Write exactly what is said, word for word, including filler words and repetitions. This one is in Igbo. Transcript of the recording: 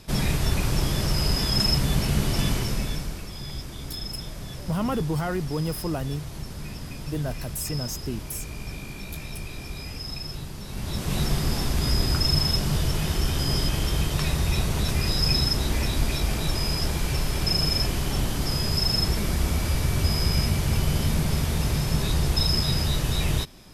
Muhammadu Buhari bụ onye Fulani dị na Katsina steeti.